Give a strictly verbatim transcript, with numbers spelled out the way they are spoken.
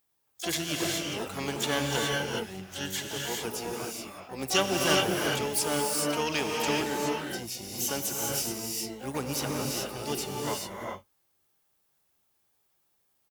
这是一档由 Common Channel 支持的播客计划，我们将会在每周三、周六、周日进行三次更新。如果你想了解更多情况，